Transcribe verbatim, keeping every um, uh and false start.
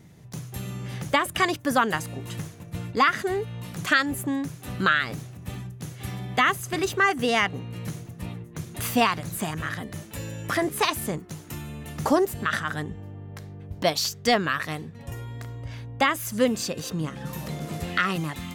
Das kann ich besonders gut. Lachen, tanzen, malen. Das will ich mal werden. Pferdezähmerin, Prinzessin, Kunstmacherin, Bestimmerin. Das wünsche ich mir. Eine